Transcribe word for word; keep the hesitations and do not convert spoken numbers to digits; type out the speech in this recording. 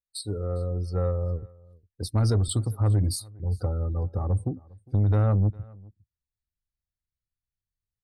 ذا اسمها ذا بيرسوت اوف هابينس، لو تع... لو تعرفه الفيلم ده.